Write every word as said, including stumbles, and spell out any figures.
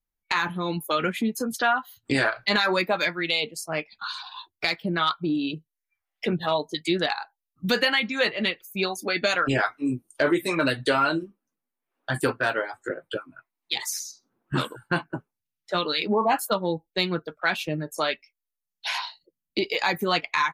at-home photo shoots and stuff. Yeah. And I wake up every day just like, oh, I cannot be compelled to do that. But then I do it and it feels way better. Yeah. Everything that I've done, I feel better after I've done that. Yes. Totally. Totally. Well, that's the whole thing with depression. It's like, it, I feel like